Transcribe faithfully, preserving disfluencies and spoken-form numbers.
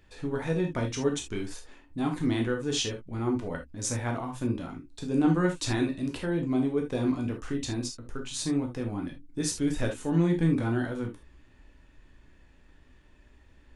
who were headed by George Booth, now commander of the ship, went on board, as they had often done, to the number of ten, and carried money with them under pretense of purchasing what they wanted. This Booth had formerly been gunner of a